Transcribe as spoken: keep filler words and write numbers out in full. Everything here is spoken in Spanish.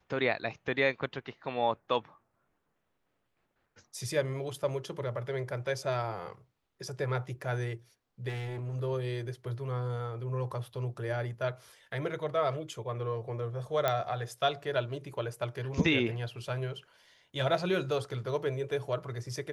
Historia, la historia encuentro que es como top. Sí, sí, a mí me gusta mucho porque aparte me encanta esa, esa temática de, de mundo de- después de, una, de un holocausto nuclear y tal. A mí me recordaba mucho cuando, lo- cuando empecé a jugar a- al Stalker, al mítico, al Stalker uno que ya Sí, tenía sus años. Y ahora salió el dos que lo tengo pendiente de jugar porque sí sé que